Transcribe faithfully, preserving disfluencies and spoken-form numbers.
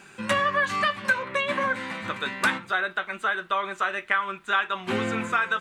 Never stuff no beaver. Stuff the rat inside, the duck inside, the dog inside, the cow inside, the moose inside, the